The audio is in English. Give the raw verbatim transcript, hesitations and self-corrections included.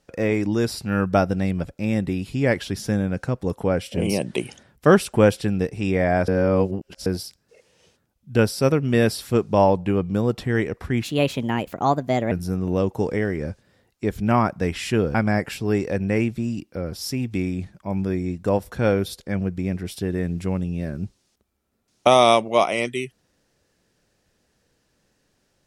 A listener by the name of Andy, he actually sent in a couple of questions. Andy. First question that he asked uh, says, does Southern Miss football do a military appreciation night for all the veterans in the local area? If not, they should. I'm actually a Navy uh, C B on the Gulf Coast and would be interested in joining in. Uh, well, Andy,